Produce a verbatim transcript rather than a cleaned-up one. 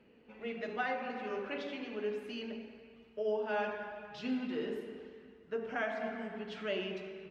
Read the Bible, if you're a Christian, you would have seen or heard Judas, the person who betrayed